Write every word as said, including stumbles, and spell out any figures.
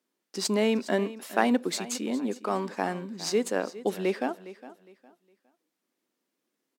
Dus neem een fijne positie in. Je kan gaan zitten of liggen.